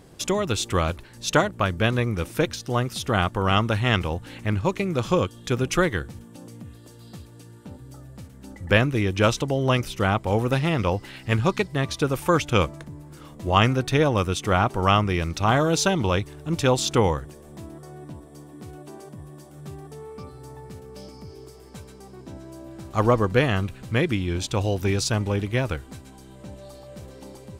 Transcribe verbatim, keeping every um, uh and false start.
store the strut, start by bending the fixed length strap around the handle and hooking the hook to the trigger. Bend the adjustable length strap over the handle and hook it next to the first hook. Wind the tail of the strap around the entire assembly until stored. A rubber band may be used to hold the assembly together.